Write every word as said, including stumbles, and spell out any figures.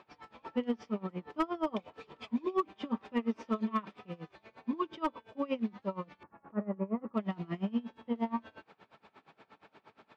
pero sobre todo muchos personajes, muchos cuentos para leer con la maestra,